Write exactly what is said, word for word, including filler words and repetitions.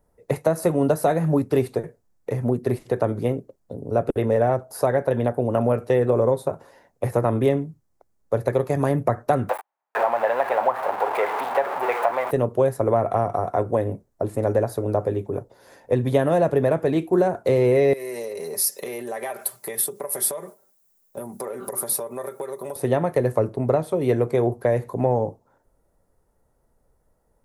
Esta segunda saga es muy triste, es muy triste también. La primera saga termina con una muerte dolorosa, esta también, pero esta creo que es más impactante la manera en la que la muestran, porque Peter directamente no puede salvar a, a- a Gwen al final de la segunda película. El villano de la primera película es el Lagarto, que es su profesor. Un pro- El profesor no recuerdo cómo se llama, que le falta un brazo y él lo que busca es como